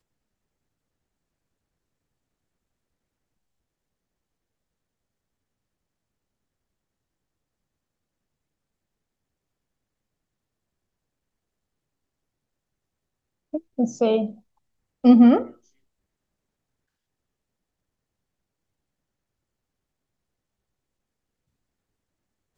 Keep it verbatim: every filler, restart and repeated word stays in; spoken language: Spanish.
Sí. Ujú.